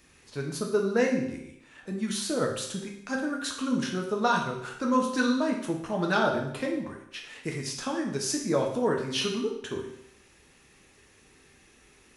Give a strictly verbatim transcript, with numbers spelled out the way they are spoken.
of the lady, and usurps to the utter exclusion of the latter the most delightful promenade in Cambridge. It is time the city authorities should look to it.